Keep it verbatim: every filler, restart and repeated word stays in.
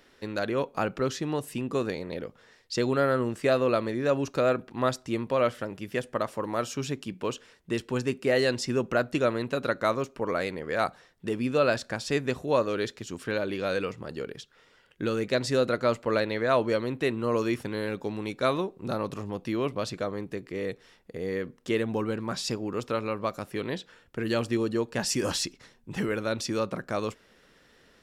calendario al próximo cinco de enero. Según han anunciado, la medida busca dar más tiempo a las franquicias para formar sus equipos después de que hayan sido prácticamente atracados por la N B A, debido a la escasez de jugadores que sufre la Liga de los Mayores. Lo de que han sido atracados por la N B A obviamente no lo dicen en el comunicado, dan otros motivos, básicamente que eh, quieren volver más seguros tras las vacaciones, pero ya os digo yo que ha sido así, de verdad han sido atracados.